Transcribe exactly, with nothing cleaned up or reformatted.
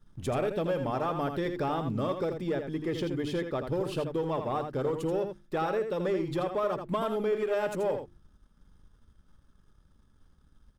જ્યારે તમે મારા માટે કામ ન કરતી એપ્લિકેશન વિશે કઠોર શબ્દોમાં વાત કરો છો, ત્યારે તમે ઈજા પર અપમાન ઉમેરી રહ્યા છો.